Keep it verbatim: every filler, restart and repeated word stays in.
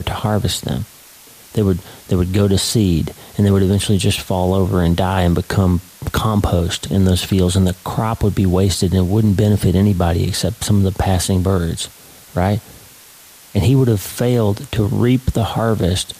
to harvest them. They would they would go to seed, and they would eventually just fall over and die and become compost in those fields, and the crop would be wasted, and it wouldn't benefit anybody except some of the passing birds, right? And he would have failed to reap the harvest